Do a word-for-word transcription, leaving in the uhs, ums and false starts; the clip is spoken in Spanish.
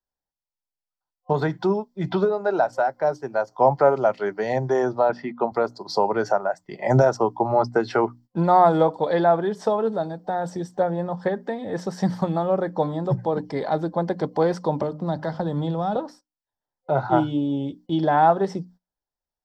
O sea, ¿y tú, y tú de dónde las sacas? ¿Se las compras, las revendes, vas y compras tus sobres a las tiendas o cómo está el show? No, loco, el abrir sobres, la neta, sí está bien ojete. Eso sí, no, no lo recomiendo porque haz de cuenta que puedes comprarte una caja de mil varos Ajá. y, y la abres y